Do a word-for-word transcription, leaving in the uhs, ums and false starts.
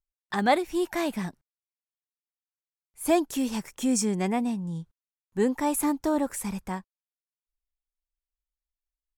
アマルフィ海岸。せんきゅうひゃくきゅうじゅうななねんに文化遺産登録された